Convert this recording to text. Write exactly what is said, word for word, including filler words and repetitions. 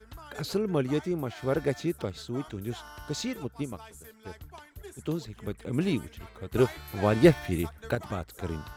اصل مٲلیٲتی مشورٕ گژھِ تۄہہِ سۭتۍ تُہنٛدِس کثیر مدتی مقصدس پٮ۪ٹھ تہنٛز حکمت عملی وٕچھنہٕ خٲطرٕ واریاہ پھِرِ کتھ باتھ کرٕنۍ۔